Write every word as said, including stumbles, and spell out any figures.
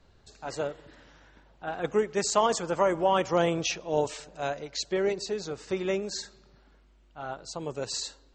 As a, a group this size with a very wide range of uh, experiences, of feelings, uh, some of us